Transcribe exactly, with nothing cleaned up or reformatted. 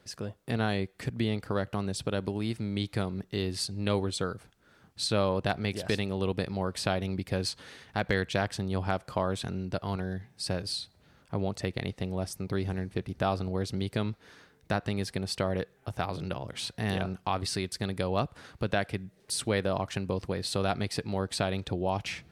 basically. And I could be incorrect on this, but I believe Mecum is no reserve. So that makes yes. bidding a little bit more exciting because at Barrett-Jackson, you'll have cars and the owner says, I won't take anything less than three hundred fifty thousand dollars. Whereas Mecum, that thing is going to start at one thousand dollars. And yeah. obviously it's going to go up, but that could sway the auction both ways. So that makes it more exciting to watch